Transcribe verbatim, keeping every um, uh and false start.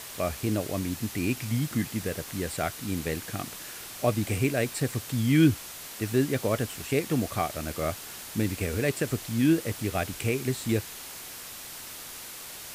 fra hen over midten. Det er ikke ligegyldigt, hvad der bliver sagt i en valgkamp. Og vi kan heller ikke tage for givet, det ved jeg godt, at Socialdemokraterne gør, men vi kan jo heller ikke tage for givet, at de radikale siger,